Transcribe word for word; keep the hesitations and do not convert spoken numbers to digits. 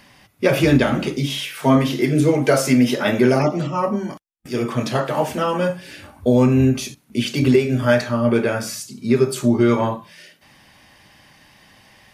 Ja, vielen Dank. Ich freue mich ebenso, dass Sie mich eingeladen haben, Ihre Kontaktaufnahme, und ich die Gelegenheit habe, dass Ihre Zuhörer